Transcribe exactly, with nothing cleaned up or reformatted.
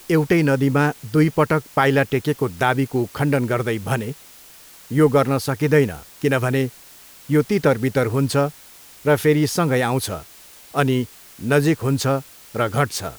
एउटै नदीमा दुई पटक पाइला टेकेको दाबीको खण्डन गर्दै भने, यो गर्न सकिँदैन किनभने यो तितरबितर हुन्छ र फेरि सँगै आउँछ अनि नजिक हुन्छ र घट्छ।